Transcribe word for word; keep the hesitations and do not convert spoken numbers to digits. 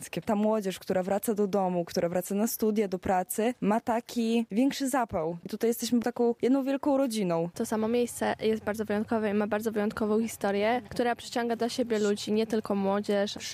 Ta młodzież, która wraca do domu, która wraca na studia, do pracy, ma taki większy zapał. I tutaj jesteśmy taką jedną wielką rodziną. To samo miejsce jest bardzo wyjątkowe i ma bardzo wyjątkową historię, która przyciąga do siebie ludzi, nie tylko młodzież.